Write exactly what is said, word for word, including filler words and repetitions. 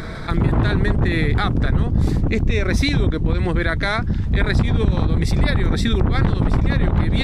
ambientalmente apta, ¿no? Este residuo que podemos ver acá es residuo domiciliario, residuo urbano domiciliario que viene